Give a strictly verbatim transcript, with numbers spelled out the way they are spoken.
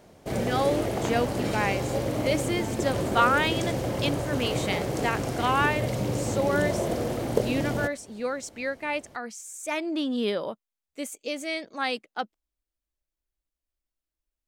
No joke, you guys. This is divine information that God, source, universe, your spirit guides are sending you. This isn't like a